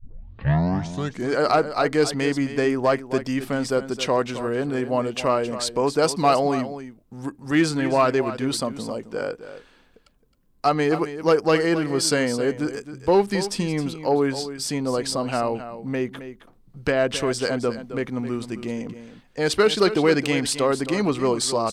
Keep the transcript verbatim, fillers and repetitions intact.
I, I, I guess maybe they liked the defense that the Chargers were in. They wanted to try and expose. That's my only re- reasoning why they would do something like that. I mean, it, like like Aiden was saying, like, the, both these teams always seem to like somehow make bad choices that end up making them lose the game. And especially like the way the game started, the game was really sloppy.